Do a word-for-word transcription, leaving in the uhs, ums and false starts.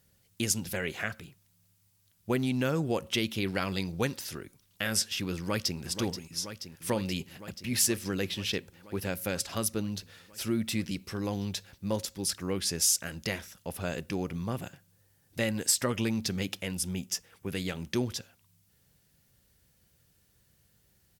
isn't very happy. When you know what J K Rowling went through as she was writing the stories, writing, writing, from the writing, abusive writing, relationship writing, with her first husband through to the prolonged multiple sclerosis and death of her adored mother, then struggling to make ends meet with a young daughter.